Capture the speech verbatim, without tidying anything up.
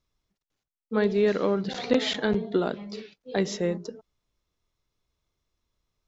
"My dear old flesh and blood," I said.